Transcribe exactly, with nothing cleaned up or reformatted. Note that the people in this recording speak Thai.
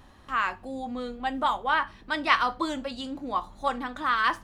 หากูมึงมันบอกว่ามันอยากเอาปืนไปยิงหัวคนทั้งคลาส